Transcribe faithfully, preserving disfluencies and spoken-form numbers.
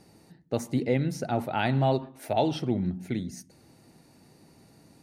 dass die Ems auf einmal falsch rum fließt.